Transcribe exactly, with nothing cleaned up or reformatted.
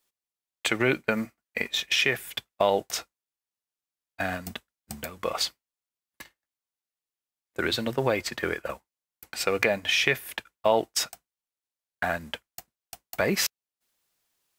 To route them, it's Shift, Alt, and no bus. There is another way to do it though. So again, Shift, Alt, and base.